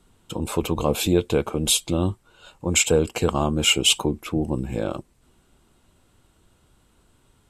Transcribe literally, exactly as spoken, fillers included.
und fotografiert der Künstler und stellt keramische Skulpturen her.